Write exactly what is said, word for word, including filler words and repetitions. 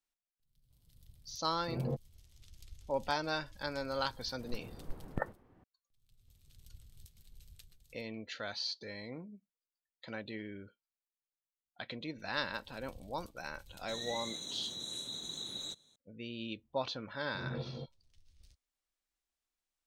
sign or banner, and then the lapis underneath. Interesting. Can I do... I can do that. I don't want that. I want the bottom half.